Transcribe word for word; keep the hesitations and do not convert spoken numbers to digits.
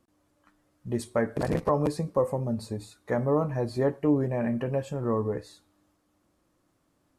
Despite many promising performances, Cameron has yet to win an international road race.